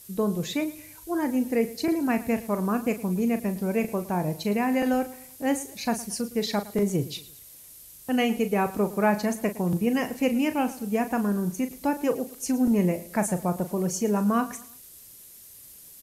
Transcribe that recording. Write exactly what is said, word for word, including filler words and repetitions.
Dondușeni, una dintre cele mai performante combine pentru recoltarea cerealelor, S șase sute șaptezeci. Înainte de a procura această combină, fermierul a studiat amănunțit toate opțiunile ca să poată folosi la max